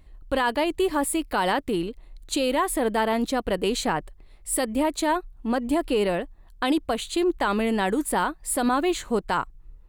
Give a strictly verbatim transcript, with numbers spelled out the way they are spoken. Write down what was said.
प्रागैतिहासिक काळातील चेरा सरदारांच्या प्रदेशात सध्याच्या मध्य केरळ आणि पश्चिम तामिळनाडूचा समावेश होता.